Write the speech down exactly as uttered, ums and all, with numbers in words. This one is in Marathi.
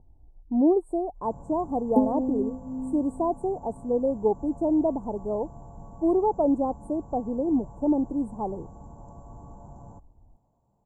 मूळचे आजच्या हरियाणातील सिरसाचे असलेले गोपीचंद भार्गव पूर्व पंजाबचे पहिले मुख्यमंत्री झाले.